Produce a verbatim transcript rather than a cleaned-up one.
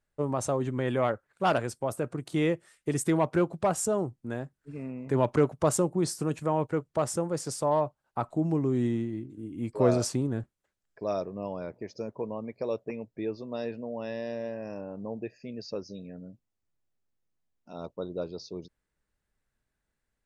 uma saúde melhor? Claro, a resposta é porque eles têm uma preocupação, né? Uhum. Tem uma preocupação com isso. Se tu não tiver uma preocupação, vai ser só acúmulo e, e, e claro. Coisa assim, né? Claro, não, é. A questão econômica, ela tem um peso, mas não é, não define sozinha, né? A qualidade da saúde.